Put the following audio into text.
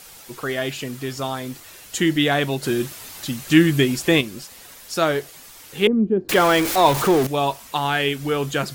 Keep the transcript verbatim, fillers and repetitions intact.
creation designed to be able to to do these things. So him just going, oh cool, well I will just